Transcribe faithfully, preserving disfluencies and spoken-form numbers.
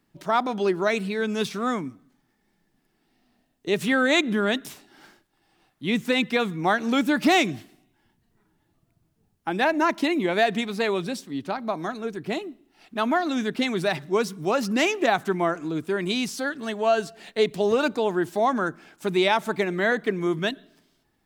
probably right here in this room. If you're ignorant, you think of Martin Luther King. I'm not, not kidding you. I've had people say, well, is this, you talking about Martin Luther King? Now, Martin Luther King was, was, was named after Martin Luther, and he certainly was a political reformer for the African American movement.